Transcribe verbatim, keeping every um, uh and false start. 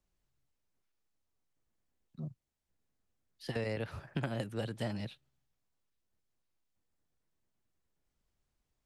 No, severo, no, Edward Jenner.